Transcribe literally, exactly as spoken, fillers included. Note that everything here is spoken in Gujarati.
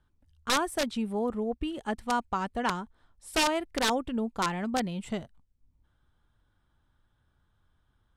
આ સજીવો રોપી અથવા પાતળા સૌઍરક્રાઉટનું કારણ બને છે.